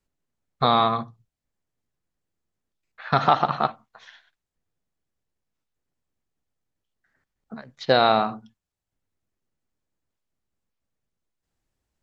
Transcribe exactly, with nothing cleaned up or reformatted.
हाँ। अच्छा।